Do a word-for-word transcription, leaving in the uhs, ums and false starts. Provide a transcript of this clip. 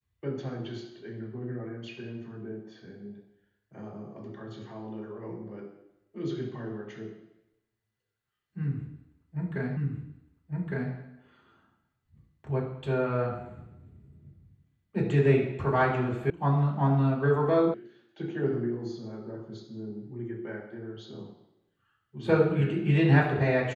spent time just, you know, going around Amsterdam for a bit and uh, other parts of Holland on our own, but it was a good part of our trip. Hmm. Okay. Hmm. Okay. What, uh, do they provide you with food on the, on the riverboat? Took care of the meals, uh, breakfast, and then when we get back dinner, so it was So you, d- you didn't have to pay extra